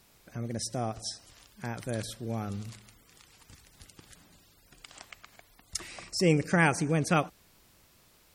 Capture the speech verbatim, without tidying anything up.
And we're going to start at verse one. Seeing the crowds, he went up